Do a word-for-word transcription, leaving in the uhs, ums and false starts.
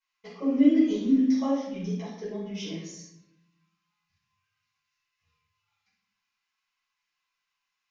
La commune est limitrophe du département du Gers.